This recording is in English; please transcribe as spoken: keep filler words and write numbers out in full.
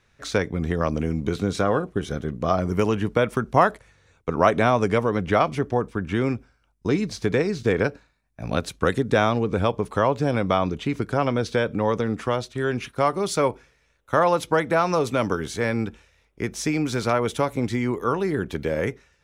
Segment here on the Noon Business Hour, presented by the Village of Bedford Park. But right now, the government jobs report for June leads today's data. And let's break it down with the help of Carl Tannenbaum, the chief economist at Northern Trust here in Chicago. So, Carl, let's break down those numbers. And it seems, as I was talking to you earlier today,